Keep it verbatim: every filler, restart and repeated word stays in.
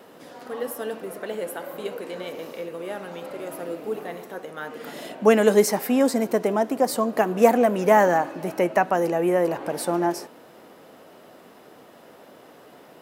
¿Cuáles son los principales desafíos que tiene el, el Gobierno, el Ministerio de Salud Pública en esta temática? Bueno, los desafíos en esta temática son cambiar la mirada de esta etapa de la vida de las personas